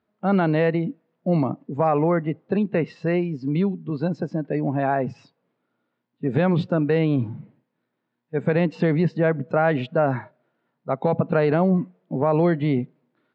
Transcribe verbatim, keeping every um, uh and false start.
Ana Nery, uma, valor de trinta e seis mil duzentos e sessenta e um reais. Tivemos também referente serviço de arbitragem da, da Copa Trairão, o valor de